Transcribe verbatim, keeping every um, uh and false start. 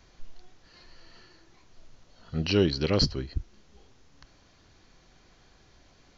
джой здравствуй